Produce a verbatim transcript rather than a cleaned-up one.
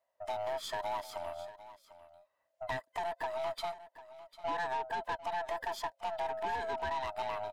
ଦିନ ସରି ଆସିଲାଣି। ଡାକ୍ତର କହିଲେ ଯେ ମୋର ରୋଗ ପ୍ରତିରୋଧକ ଶକ୍ତି ଦୁର୍ବଳ ହେବାରେ ଲାଗିଲାଣି।